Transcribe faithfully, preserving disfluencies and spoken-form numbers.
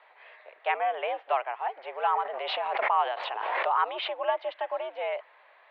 ক্যামেরার লেন্স দরকার হয়, যেগুলো আমাদের দেশে হয়তো পাওয়া যাচ্ছে না। তো আমি সেগুলো চেষ্টা করি যে